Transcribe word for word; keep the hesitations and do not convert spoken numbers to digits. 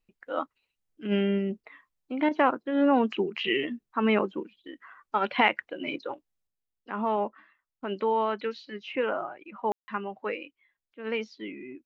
一个，嗯，应该叫就是那种组织，他们有组织呃 tag 的那种，然后很多就是去了以后他们会就类似于